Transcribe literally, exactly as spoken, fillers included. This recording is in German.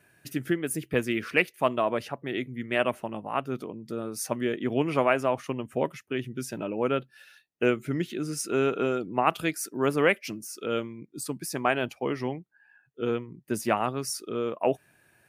ich den Film jetzt nicht per se schlecht fand, aber ich habe mir irgendwie mehr davon erwartet und äh, das haben wir ironischerweise auch schon im Vorgespräch ein bisschen erläutert. Äh, für mich ist es äh, äh, Matrix Resurrections, ähm, ist so ein bisschen meine Enttäuschung ähm, des Jahres, äh, auch